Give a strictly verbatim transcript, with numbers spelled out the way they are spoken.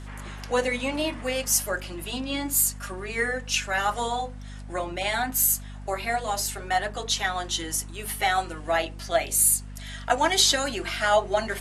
Whether you need wigs for convenience, career, travel, romance, or hair loss from medical challenges, you've found the right place. I want to show you how wonderful